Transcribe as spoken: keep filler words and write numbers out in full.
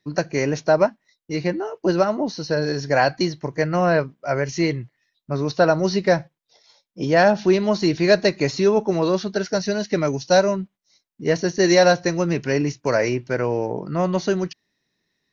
Resulta que él estaba y dije, no, pues vamos, o sea, es gratis, ¿por qué no? Eh, A ver si nos gusta la música. Y ya fuimos y fíjate que sí hubo como dos o tres canciones que me gustaron y hasta este día las tengo en mi playlist por ahí, pero no, no soy mucho.